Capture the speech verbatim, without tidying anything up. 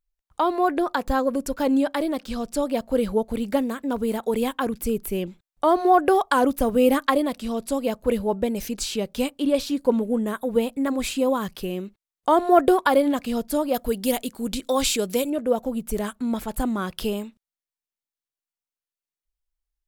O mundu ataguthutukanio ari na kihoto gia kurihwo kuringana na wira uria arutite. O mundu aruta wira ari na kihoto gia kurihwo benefits ciake iria cikumuguna we na mucie wake. O mundu ari na kihoto gia kuingira ikundi o ciothe ni undu wa kugitira mabata make.